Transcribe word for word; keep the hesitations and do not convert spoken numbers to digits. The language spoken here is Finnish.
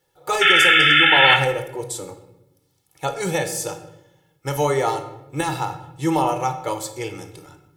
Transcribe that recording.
Kaiken sen, mihin Jumala on heidät kutsunut. Ja yhdessä me voidaan nähdä Jumalan rakkaus ilmentymään.